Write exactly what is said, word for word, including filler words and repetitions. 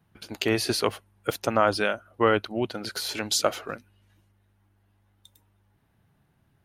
Except in cases of euthanasia, where it would end extreme suffering.